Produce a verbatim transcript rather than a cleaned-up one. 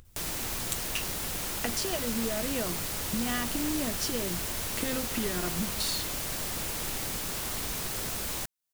Acel i wi aryo nyar ki mia acel kelo pyera abic.